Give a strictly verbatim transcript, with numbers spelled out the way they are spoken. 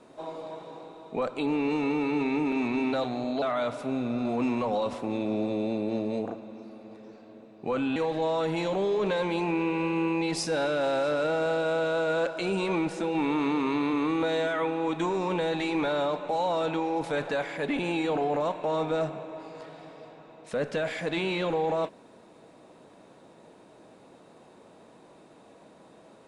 وإن الله عفو غفور واليظاهرون من نسائهم ثم يعودون لما قالوا فتحرير رقبة فتحرير رقبة